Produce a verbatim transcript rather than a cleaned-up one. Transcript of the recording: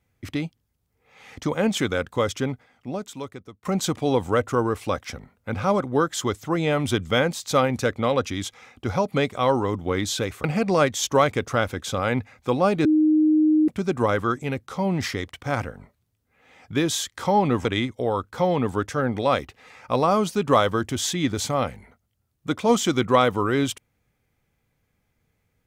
Safety? To answer that question, let's look at the principle of retroreflection and how it works with three M's advanced sign technologies to help make our roadways safer. When headlights strike a traffic sign, the light is to the driver in a cone-shaped pattern. This cone of or cone of returned light allows the driver to see the sign. The closer the driver is